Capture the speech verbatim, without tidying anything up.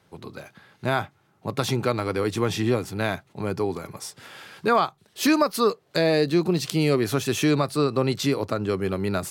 ことでね、割った瞬間の中では一番支持なんですね。おめでとうございます。では週末、えー、じゅうくにち金曜日、そして週末土日お誕生日の皆